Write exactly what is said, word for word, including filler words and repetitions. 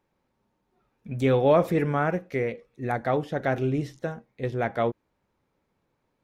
Llegó a afirmar que "la causa carlista es la causa".